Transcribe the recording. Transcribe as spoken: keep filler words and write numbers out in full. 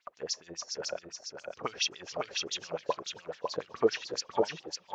this is uh, pushes, pushes, pushes, pushes, pushes, pushes, pushes,